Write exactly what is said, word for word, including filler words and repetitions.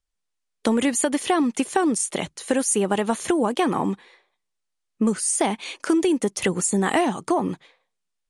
De rusade fram till fönstret för att se vad det var frågan om. Musse kunde inte tro sina ögon.